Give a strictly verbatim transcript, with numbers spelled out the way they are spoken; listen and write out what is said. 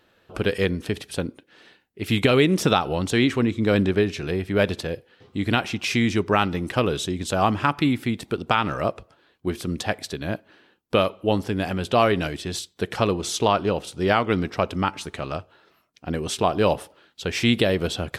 put it in fifty percent. If you go into that one, so each one you can go individually, if you edit it, you can actually choose your branding colors. So you can say, I'm happy for you to put the banner up with some text in it. But one thing that Emma's Diary noticed, the color was slightly off. So the algorithm had tried to match the color and it was slightly off. So she gave us her